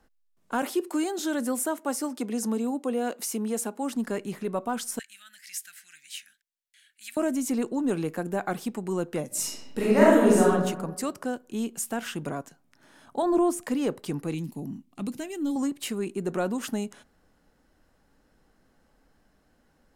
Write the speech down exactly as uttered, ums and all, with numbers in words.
Архип Куинджи родился в поселке близ Мариуполя в семье сапожника и хлебопашца Ивана Христофоровича. Его родители умерли, когда Архипу было пять. Приглядывали за мальчиком тетка и старший брат. Он рос крепким пареньком, обыкновенно улыбчивый и добродушный,